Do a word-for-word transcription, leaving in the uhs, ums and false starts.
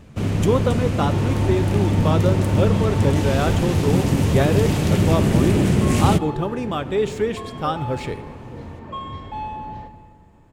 જો તમે તાત્વિક તેલનું ઉત્પાદન ઘર પર કરી રહ્યા છો તો ગેરેજ અથવા ભોંયરું આ ગોઠવણી માટે શ્રેષ્ઠ સ્થાન હશે.